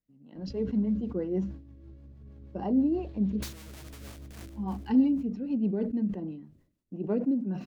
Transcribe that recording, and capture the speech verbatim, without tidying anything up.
يعني أنا شايف إن أنتِ كويسة. فقال لي: "أنتِ" آه، قال لي: "أنتِ تروحي department تانية، department ما